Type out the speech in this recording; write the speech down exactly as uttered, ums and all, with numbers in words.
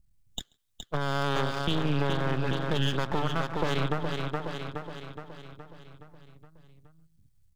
في اللاجونة تقريبا.